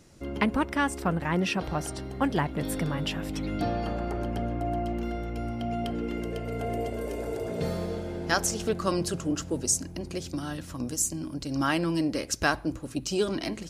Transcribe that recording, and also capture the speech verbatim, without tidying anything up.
Ein Podcast von Rheinischer Post und Leibniz Gemeinschaft. Herzlich willkommen zu Tonspur Wissen. Endlich mal vom Wissen und den Meinungen der Experten profitieren. Endlich